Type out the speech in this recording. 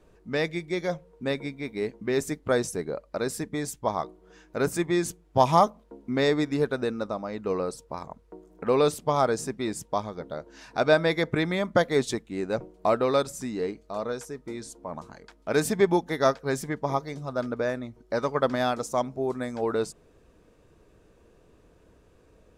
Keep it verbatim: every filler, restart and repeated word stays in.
මේගිග්ගේ මේගිග්ගේ basic price එක recipes පහක්. Recipes පහක් මේ විදිහට දෙන්න තමයි ඩොලර්ස් පහ. ඩොලර්ස් පහ රෙසිපීස් පහකට. හැබැයි මේකේ ප්‍රීමියම් පැකේජ් එක කීයද? Dollar සීයයි recipes පනහයි. රෙසිපි බුක් එකක් රෙසිපි පහකින් හදන්න බෑනේ. එතකොට මෙයාට සම්පූර්ණයෙන් ඕඩර්ස්